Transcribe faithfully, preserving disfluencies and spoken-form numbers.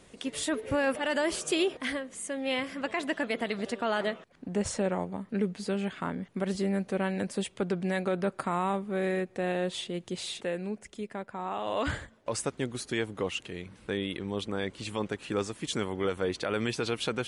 Taki przypływ radości. W sumie chyba każda kobieta lubi czekoladę. Deserowa lub z orzechami. Bardziej naturalne, coś podobnego do kawy, też jakieś te nutki kakao. Ostatnio gustuję w gorzkiej. Tutaj można jakiś wątek filozoficzny w ogóle wejść, ale myślę, że przede